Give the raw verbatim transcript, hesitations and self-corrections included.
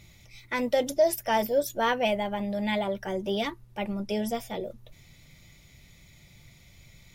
En tots dos casos va haver d'abandonar l'alcaldia per motius de salut.